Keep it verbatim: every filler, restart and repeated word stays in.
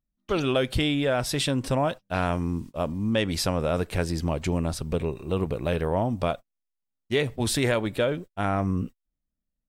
Pretty low-key uh, session tonight. Um, uh, maybe some of the other Kazis might join us a bit, a little bit later on, but yeah, we'll see how we go. Um,